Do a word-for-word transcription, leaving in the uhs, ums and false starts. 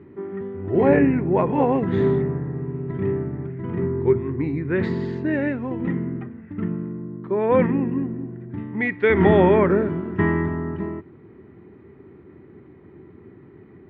Vuelvo a vos con mi deseo, con mi temor.